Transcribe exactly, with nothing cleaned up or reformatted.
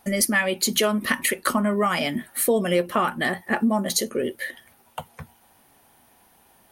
and is married to John Patrick Connor Ryan, formerly a partner at Monitor Group.